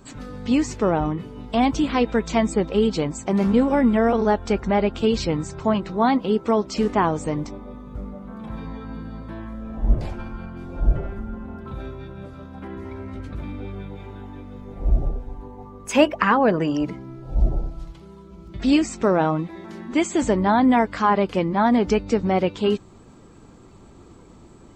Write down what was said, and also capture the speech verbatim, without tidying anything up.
buspirone, antihypertensive agents and the newer neuroleptic medications. one April two thousand. Take our lead. Buspirone. This is a non-narcotic and non-addictive medication